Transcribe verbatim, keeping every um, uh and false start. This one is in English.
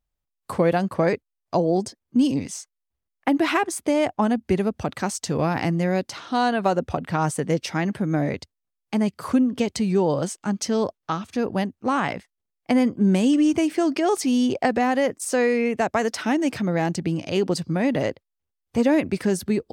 quote unquote old news. And perhaps they're on a bit of a podcast tour and there are a ton of other podcasts that they're trying to promote and they couldn't get to yours until after it went live. And then maybe they feel guilty about it so that by the time they come around to being able to promote it, they don't, because we